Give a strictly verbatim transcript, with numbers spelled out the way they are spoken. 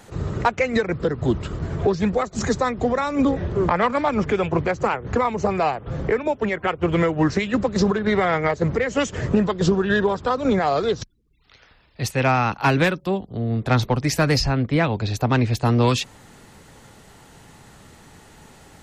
A quen lle repercute? Os impostos que están cobrando, a nós nada máis nos quedan protestar. Que vamos a andar? Eu non vou poñer cartos do meu bolsillo para que sobrevivan as empresas, nin para que sobreviva o Estado, ni nada disso. Este era Alberto, un transportista de Santiago que se está manifestando hoxe.